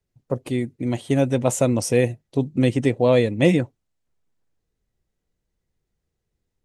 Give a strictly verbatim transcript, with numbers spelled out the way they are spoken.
Porque imagínate pasar, no sé, tú me dijiste que jugabas ahí en medio.